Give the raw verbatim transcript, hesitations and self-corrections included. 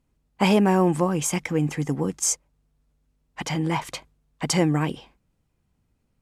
I hear my own voice echoing through the woods. I turn left. I turn right.